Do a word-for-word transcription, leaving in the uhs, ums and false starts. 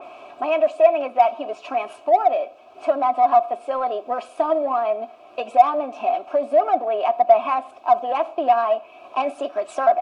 My understanding is that he was transported to a mental health facility where someone examined him, presumably at the behest of the F B I and Secret Service.